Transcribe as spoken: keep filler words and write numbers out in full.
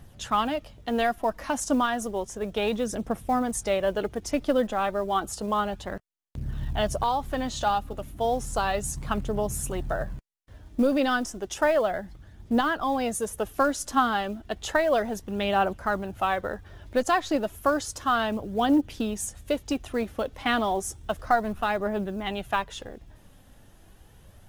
electronic and therefore customizable to the gauges and performance data that a particular driver wants to monitor. And it's all finished off with a full-size, comfortable sleeper. Moving on to the trailer, not only is this the first time a trailer has been made out of carbon fiber, but it's actually the first time one-piece fifty-three foot panels of carbon fiber have been manufactured.